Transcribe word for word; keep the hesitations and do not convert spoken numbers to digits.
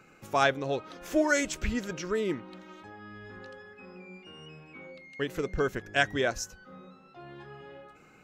Five in the hole. Four H P, the dream. Wait for the perfect. Acquiesced.